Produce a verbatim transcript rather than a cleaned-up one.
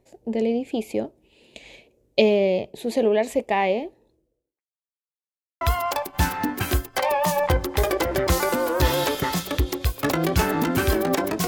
del edificio, eh, su celular se cae.